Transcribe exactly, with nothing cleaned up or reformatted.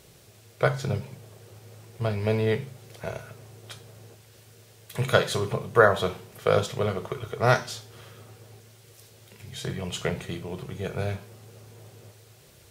back to the main menu. Uh, okay, so we've got the browser first. We'll have a quick look at that. You can see the on-screen keyboard that we get there.